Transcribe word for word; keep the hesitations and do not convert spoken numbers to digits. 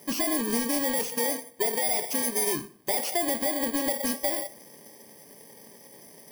person is living in a state where they are actually living. That's the difference between the people